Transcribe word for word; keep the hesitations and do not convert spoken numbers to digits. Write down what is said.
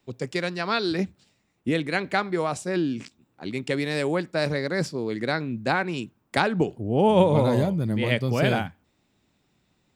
ustedes quieran llamarle. Y el gran cambio va a ser alguien que viene de vuelta, de regreso, el gran Dani Calvo. Wow, bueno, ya tenemos entonces